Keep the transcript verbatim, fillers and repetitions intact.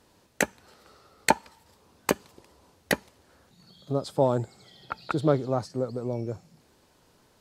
And that's fine. Just make it last a little bit longer.